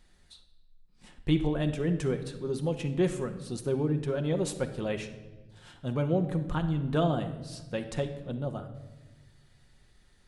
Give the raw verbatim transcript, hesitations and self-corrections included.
People enter into it with as much indifference as they would into any other speculation, and when one companion dies, they take another.